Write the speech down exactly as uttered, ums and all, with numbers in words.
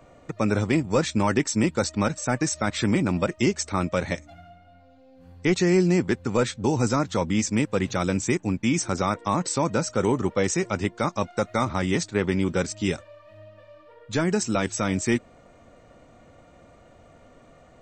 पंद्रहवें वर्ष नॉर्डिक्स में कस्टमर सैटिस्फैक्शन में नंबर एक स्थान पर है। एच ए एल ने वित्त वर्ष दो हज़ार चौबीस में परिचालन से उनतीस हजार आठ सौ दस करोड़ रुपए से अधिक का अब तक का हाईएस्ट रेवेन्यू दर्ज किया। Zydus life sciences